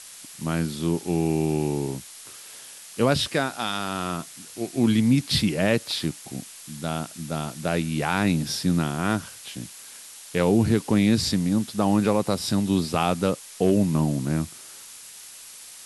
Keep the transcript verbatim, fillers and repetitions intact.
Mas o... o... Eu acho que a, a, o, o limite ético da, da, da I A em si na arte é o reconhecimento de onde ela está sendo usada ou não, né?